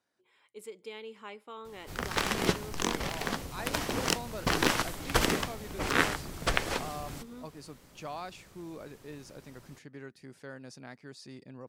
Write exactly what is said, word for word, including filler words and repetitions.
Is it Danny Haiphong at Black Report? I don't know, but I think it's probably good for us. Um, mm-hmm. Okay, so Josh, who is, I think, a contributor to Fairness and Accuracy in